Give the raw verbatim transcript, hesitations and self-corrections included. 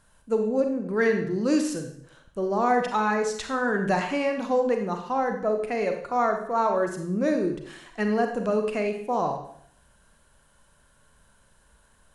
The wooden grin loosened. The large eyes turned. The hand holding the hard bouquet of carved flowers moved and let the bouquet fall.